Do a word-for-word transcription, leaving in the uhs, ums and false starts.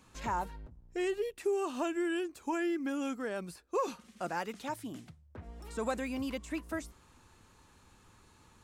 have eighty to one hundred twenty milligrams whew, of added caffeine. So whether you need a treat first